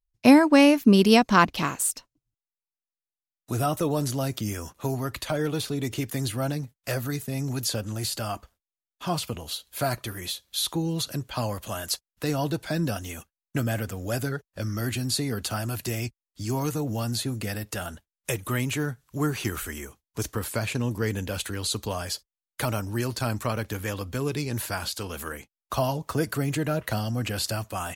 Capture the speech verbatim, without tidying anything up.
Airwave Media Podcast. Without the ones like you, who work tirelessly to keep things running, everything would suddenly stop. Hospitals, factories, schools, and power plants, they all depend on you. No matter the weather, emergency, or time of day, you're the ones who get it done. At Grainger, we're here for you with professional-grade industrial supplies. Count on real-time product availability and fast delivery. Call, click Grainger dot com, or just stop by.